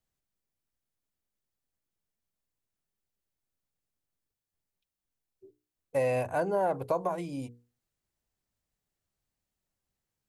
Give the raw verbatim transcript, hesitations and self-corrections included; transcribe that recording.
آه، انا بطبعي